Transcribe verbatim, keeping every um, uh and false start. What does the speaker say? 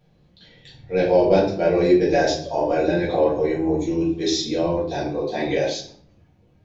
رقابت برای به دست آوردن کارهای موجود بسیار تنگاتنگ است.